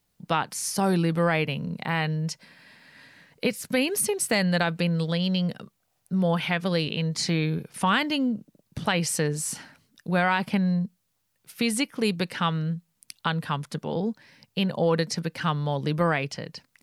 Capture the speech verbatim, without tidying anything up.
but so liberating. And it's been since then that I've been leaning more heavily into finding places where I can physically become uncomfortable in order to become more liberated.